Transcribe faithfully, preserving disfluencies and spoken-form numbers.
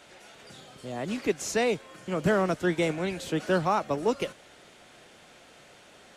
Yeah, and you could say, you know, they're on a three-game winning streak. They're hot, but look at